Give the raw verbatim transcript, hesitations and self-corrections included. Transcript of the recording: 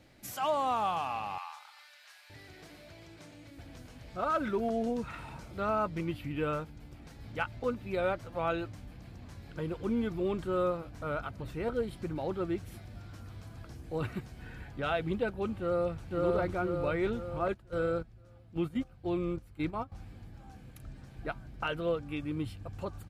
So. Hallo, da bin ich wieder. Ja, und wie ihr hört, mal eine ungewohnte äh, Atmosphäre. Ich bin im Auto unterwegs. Und ja, im Hintergrund äh, der Noteingang, äh, weil äh, halt äh, Musik und GEMA. Ja, also geht nämlich Pod